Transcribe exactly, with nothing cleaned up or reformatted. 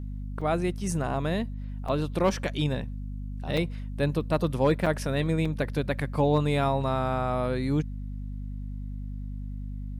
kvázi je ti známe, ale je to troška iné. Hej? Tento, táto dvojka, ak sa nemýlim, tak to je taká koloniálna juž...